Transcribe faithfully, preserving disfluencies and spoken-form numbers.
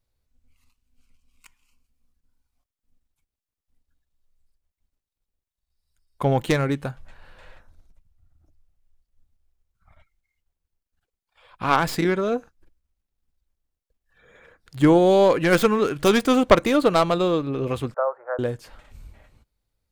¿Como quién ahorita? Ah, sí, ¿verdad? Yo, yo eso no, ¿tú has visto esos partidos o nada más los, los resultados y highlights?